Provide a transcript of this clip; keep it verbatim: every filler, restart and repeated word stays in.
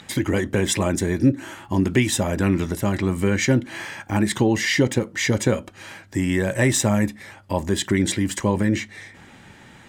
The Great Baselines Hidden on the B-side under the title of Version, and it's called Shut Up, Shut Up, the uh, A-side of this Greensleeves twelve inch.